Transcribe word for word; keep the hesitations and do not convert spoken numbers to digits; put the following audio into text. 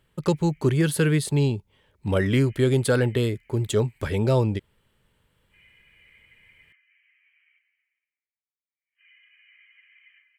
పాతకాలపు కొరియర్ సర్వీస్ని మళ్లీ ఉపయోగించాలంటే కొంచెం భయంగా ఉంది.